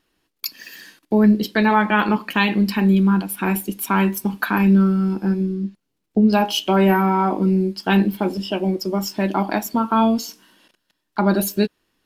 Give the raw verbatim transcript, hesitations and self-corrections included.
Und ich bin aber gerade noch Kleinunternehmer, das heißt, ich zahle jetzt noch keine ähm, Umsatzsteuer und Rentenversicherung, sowas fällt auch erstmal raus. Aber das wird